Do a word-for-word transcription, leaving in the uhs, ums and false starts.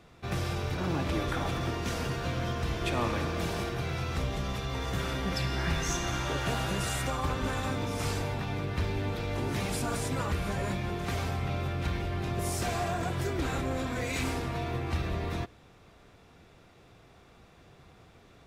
I like your compliment. Charming. What's your price? The stillness leaves us nothing except the memory.